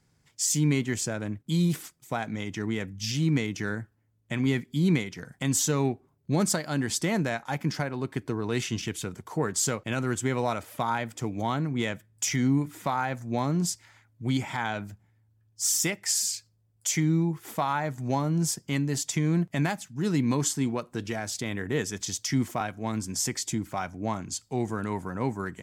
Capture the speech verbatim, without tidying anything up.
C major seven, E flat major, we have G major, and we have E major. And so once I understand that, I can try to look at the relationships of the chords. So in other words, we have a lot of five to one. We have two, five, ones. We have six, two, five, ones in this tune. And that's really mostly what the jazz standard is. It's just two, five, ones and six, two, five, ones over and over and over again.